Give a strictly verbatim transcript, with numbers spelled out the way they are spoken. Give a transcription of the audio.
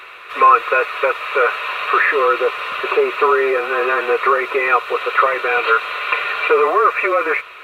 month. That's, that's uh, for sure, the, the K three and then the Drake amp with the tri-bounder. So there were a few other